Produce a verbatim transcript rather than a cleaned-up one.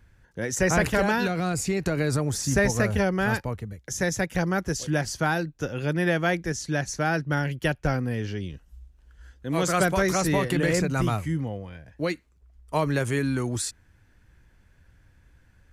Saint-Sacrement. Laurentien, t'as raison aussi. Saint-Sacrement. Euh, Transport Québec. Saint-Sacrement, t'es oui. sur l'asphalte. René Lévesque, t'es sur l'asphalte. Mais Henri quatre, t'es enneigé. Et moi, ah, ce transport, matin, Transport c'est Québec, c'est de la merde. Mon... Oui. Ah, mais la ville aussi.